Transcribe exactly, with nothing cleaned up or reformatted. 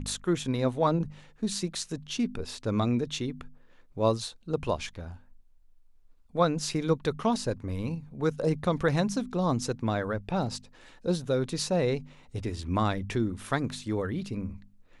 scrutiny of one who seeks the cheapest among the cheap, was Laploshka. Once he looked across at me with a comprehensive glance at my repast, as though to say, "It is my two francs you are eating."